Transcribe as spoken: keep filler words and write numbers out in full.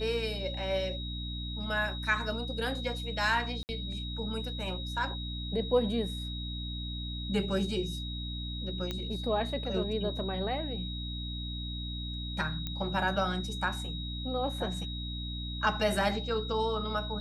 ter é, uma carga muito grande de atividades de, de, por muito tempo, sabe? Depois disso? Depois disso. Depois disso. E tu acha que a tua eu, vida eu... tá mais leve? Tá. Comparado a antes, tá sim. Nossa. Tá sim. Apesar de que eu tô numa corrida